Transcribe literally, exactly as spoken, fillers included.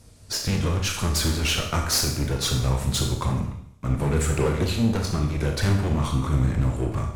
ist die deutsch-französische Achse wieder zum Laufen zu bekommen. Man wolle verdeutlichen, dass man wieder Tempo machen könne in Europa.